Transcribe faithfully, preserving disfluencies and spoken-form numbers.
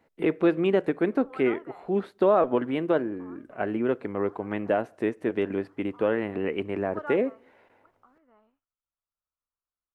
Eh, pues mira, te cuento que justo ah, volviendo al, al libro que me recomendaste, este de lo espiritual en el, en el arte,